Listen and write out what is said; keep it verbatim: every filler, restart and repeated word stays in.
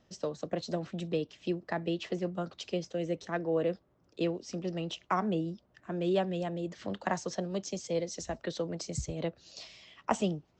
Estou só para te dar um feedback, viu? Acabei de fazer o banco de questões aqui agora. Eu simplesmente amei, amei, amei, amei do fundo do coração, sendo muito sincera. Você sabe que eu sou muito sincera. Assim,